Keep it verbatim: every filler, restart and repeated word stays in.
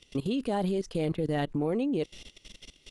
He got his canter that morning. It